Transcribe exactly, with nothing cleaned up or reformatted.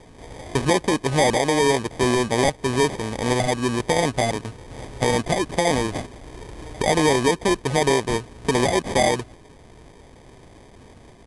Just rotate the head all the way over to the left position, and then have your fan pattern. And in tight corners, the other way, rotate the head over to the right side,